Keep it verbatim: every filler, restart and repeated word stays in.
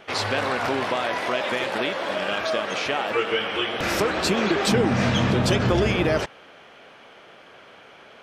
Veteran move by Fred VanVleet, and he knocks down the shot. thirteen to two to take the lead after.